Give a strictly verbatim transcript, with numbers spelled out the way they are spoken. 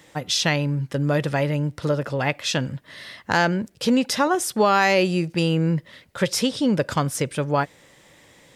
shame than motivating political action. Um, can you tell us why you've been critiquing the concept of white